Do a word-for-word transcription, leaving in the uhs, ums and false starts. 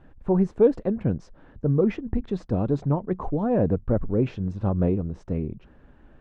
For his first entrance, the motion picture star does not require the preparations that are made on the stage.